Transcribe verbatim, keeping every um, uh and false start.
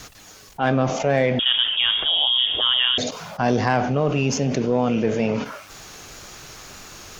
I'm afraid I'll have no reason to go on living.